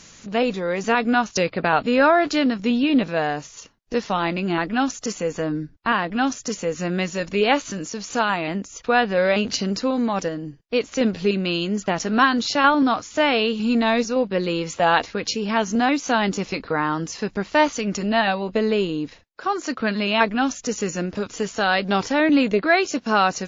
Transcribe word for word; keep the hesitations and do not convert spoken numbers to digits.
Vader is agnostic about the origin of the universe. Defining agnosticism. Agnosticism is of the essence of science, whether ancient or modern. It simply means that a man shall not say he knows or believes that which he has no scientific grounds for professing to know or believe. Consequently, agnosticism puts aside not only the greater part of